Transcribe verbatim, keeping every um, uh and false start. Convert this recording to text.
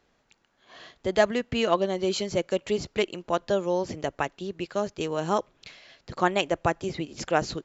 the W P organisation secretaries played important roles in the party because they will help to connect the parties with its grassroots